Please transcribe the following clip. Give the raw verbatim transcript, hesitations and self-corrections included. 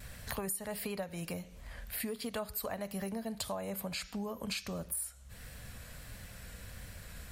Größere Federwege, führt jedoch zu einer geringeren Treue von Spur und Sturz.